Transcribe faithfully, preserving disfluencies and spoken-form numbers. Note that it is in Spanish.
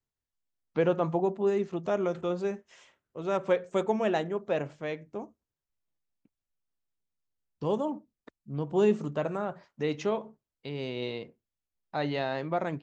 pero tampoco pude disfrutarlo. Entonces, o sea, fue, fue como el año perfecto. Todo. No pude disfrutar nada. De hecho, eh, allá en Barranquilla,